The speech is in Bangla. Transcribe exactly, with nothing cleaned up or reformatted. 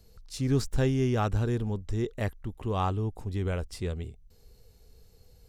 চিরস্থায়ী এই আঁধারের মধ্যে এক টুকরো আলো খুঁজে বেড়াচ্ছি আমি।